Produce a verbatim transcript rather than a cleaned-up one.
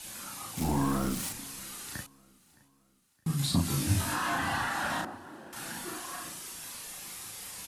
or uh, something.